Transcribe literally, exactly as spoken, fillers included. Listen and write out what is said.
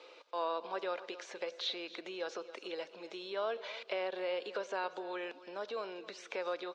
a Magyar Pék Szövetség díjazott életműdíjjal. Erre igazából nagyon büszke vagyok.